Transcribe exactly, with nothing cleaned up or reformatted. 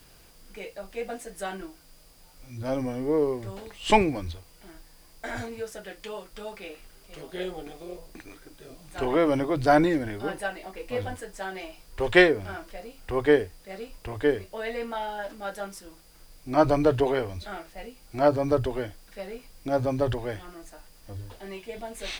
के भन्छ जनु जनु भनेको सुङ भन्छ यो शब्द डो डोके ढोके भनेको ढोके भनेको जाने भनेको जाने ओके के भन्छ जाने ढोके अ फेरि ढोके फेरि ढोके ओले म म जान्छु ना धन्दा ढोके भन्छ अ फेरि ना धन्दा ढोके फेरि ना धन्दा ढोके भन्नु छ अनि के भन्छ